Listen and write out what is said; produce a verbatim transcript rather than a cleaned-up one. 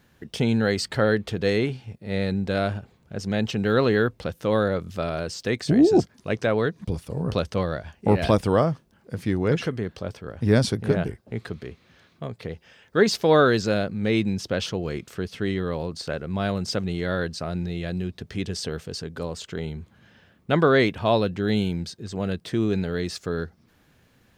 Teen race card today, and uh, as mentioned earlier, plethora of uh, stakes races. Ooh. Like that word? Plethora. Plethora. Or yeah. plethora, if you wish. It could be a plethora. Yes, it could yeah, be. It could be. Okay. Race four is a maiden special weight for three-year-olds at a mile and seventy yards on the uh, new Tapeta surface at Gulfstream. Number eight, Hall of Dreams, is one of two in the race for